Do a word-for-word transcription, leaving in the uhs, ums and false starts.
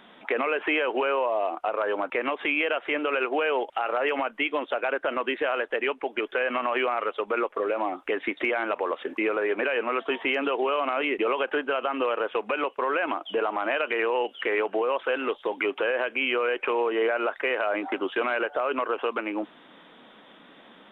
que no le siga el juego a, a Radio Martí, que no siguiera haciéndole el juego a Radio Martí con sacar estas noticias al exterior, porque ustedes no nos iban a resolver los problemas que existían en la población. Y yo le dije, mira, yo no le estoy siguiendo el juego a nadie, yo lo que estoy tratando de resolver los problemas de la manera que yo que yo puedo hacerlo, porque ustedes aquí, yo he hecho llegar las quejas a instituciones del Estado y no resuelven ningún